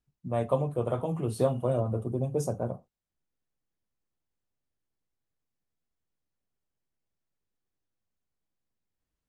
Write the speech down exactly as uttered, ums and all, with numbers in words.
No hay como que otra conclusión, pues, donde tú tienes que sacar.